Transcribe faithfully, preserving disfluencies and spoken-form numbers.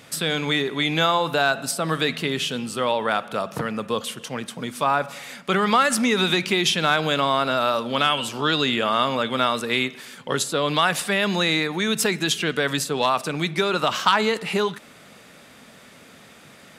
Soon, we, we know that the summer vacations, they're all wrapped up. They're in the books for twenty twenty-five. But it reminds me of a vacation I went on uh, when I was really young, like when I was eight or so. And my family, we would take this trip every so often. We'd go to the Hyatt Hill